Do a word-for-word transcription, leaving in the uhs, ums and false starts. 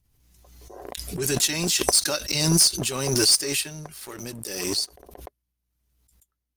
With a change, Scott Innes joined the station for middays.